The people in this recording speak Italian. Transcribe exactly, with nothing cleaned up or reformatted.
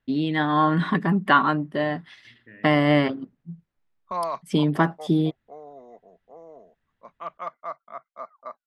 Ina, una cantante. Ok. Eh, Oh, sì, oh, oh, infatti, oh, oh, oh, oh.